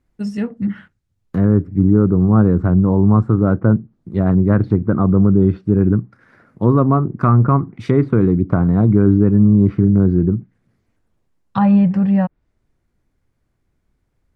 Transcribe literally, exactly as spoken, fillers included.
Kız yok mu? Evet biliyordum var ya sende olmazsa zaten yani gerçekten adamı değiştirirdim. O zaman kankam şey söyle bir tane ya gözlerinin yeşilini özledim. Ay dur ya.